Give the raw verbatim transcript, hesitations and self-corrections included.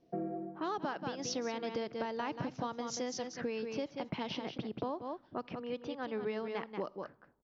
How about being surrounded by live performances of creative and passionate people while commuting on the rail network?